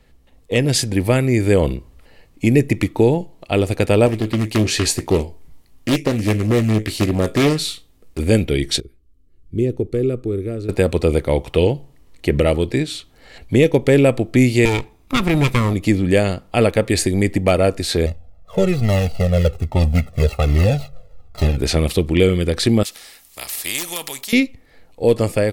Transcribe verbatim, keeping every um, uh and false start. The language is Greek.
Ένα συντριβάνι ιδεών. Είναι τυπικό, αλλά θα καταλάβετε ότι είναι και ουσιαστικό. Ήταν γεννημένη επιχειρηματίας, δεν το ήξερε. Μία κοπέλα που εργάζεται από τα δεκαοκτώ και μπράβο της. Μία κοπέλα που πήγε να βρει μια κανονική δουλειά, αλλά κάποια στιγμή την παράτησε χωρίς να έχει εναλλακτικό δίκτυο ασφαλείας. Ξέρετε, σαν αυτό που λέμε μεταξύ μας, θα φύγω από εκεί όταν θα έχω